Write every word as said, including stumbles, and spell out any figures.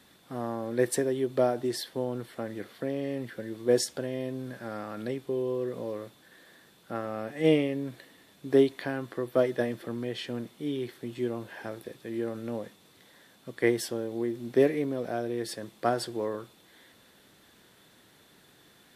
Uh, let's say that you bought this phone from your friend, from your best friend, uh, neighbor, or uh, and they can provide that information if you don't have that, or you don't know it. Okay, so with their email address and password,